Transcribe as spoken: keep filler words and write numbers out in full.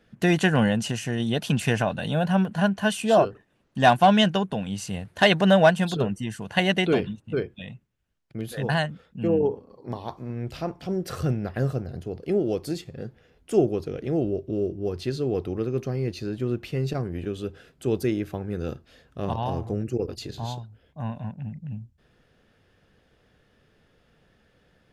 对于这种人其实也挺缺少的，因为他们他他需要是两方面都懂一些，他也不能完全不懂是，技术，他也得懂一些。对对，对对，没错，他嗯就麻嗯，他他们很难很难做的，因为我之前做过这个，因为我我我其实我读的这个专业其实就是偏向于就是做这一方面的呃呃哦工作的，其实是。哦嗯嗯嗯嗯。